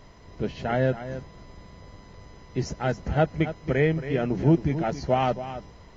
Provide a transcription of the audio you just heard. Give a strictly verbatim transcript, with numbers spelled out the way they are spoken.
तो शायद इस आध्यात्मिक प्रेम की अनुभूति का स्वाद